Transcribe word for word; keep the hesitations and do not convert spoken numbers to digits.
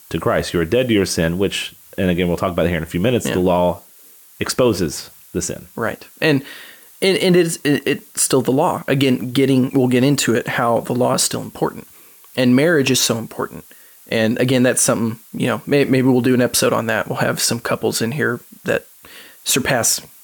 to Christ. You were dead to your sin, which, and again, we'll talk about it here in a few minutes, yeah. the law exposes the sin. Right. And and, and it's, it, it's still the law. Again, getting we'll get into it, how the law is still important. And marriage is so important. And again, that's something, you know, may, maybe we'll do an episode on that. We'll have some couples in here that surpass